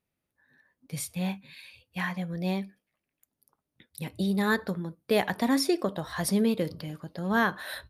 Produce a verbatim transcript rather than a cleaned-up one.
ですね。いや、でもね、いや、いいなと思って、新しいことを始めるっていうことは、